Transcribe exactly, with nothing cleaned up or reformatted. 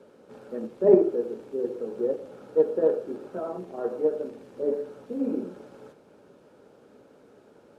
In faith as a spiritual gift, it says to some are given exceeding